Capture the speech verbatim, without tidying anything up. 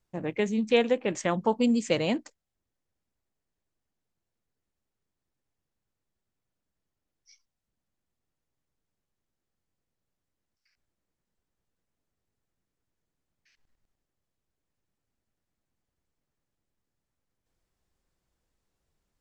¿Sabe que es infiel de que él sea un poco indiferente?